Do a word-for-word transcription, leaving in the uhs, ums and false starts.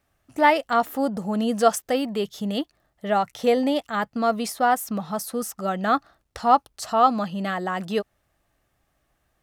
आफूलाई आफू धोनीजस्तै देखिने र खेल्ने आत्मविश्वास महसुस गर्न थप छ महिना लाग्यो।